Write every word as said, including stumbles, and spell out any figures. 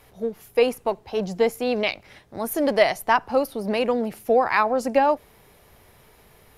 whole Facebook page this evening. And listen to this. That post was made only four hours ago.